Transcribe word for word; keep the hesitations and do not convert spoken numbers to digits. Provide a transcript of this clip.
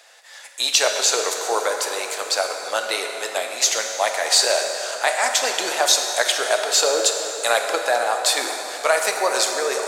Each episode of Corvette Today comes out Monday at midnight Eastern, like I said. I actually do have some extra episodes, and I put that out too. But I think what is really